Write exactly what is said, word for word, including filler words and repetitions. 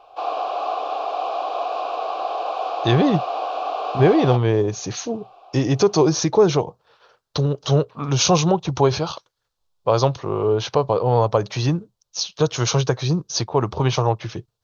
Et oui, mais oui, non, mais c'est fou. Et, et toi, toi, c'est quoi, genre, ton, ton, le changement que tu pourrais faire? Par exemple, euh, je sais pas, par- on a parlé de cuisine. Si- Là, tu veux changer ta cuisine, c'est quoi le premier changement que tu fais?